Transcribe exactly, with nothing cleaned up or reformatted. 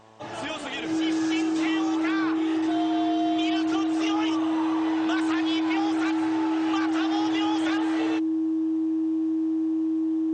強すぎる。失神帝王か。ミルク強い。まさに秒殺。またも秒殺。